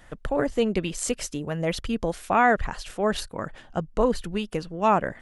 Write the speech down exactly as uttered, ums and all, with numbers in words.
A poor thing to be sixty when there's people far past fourscore, a boast weak as water.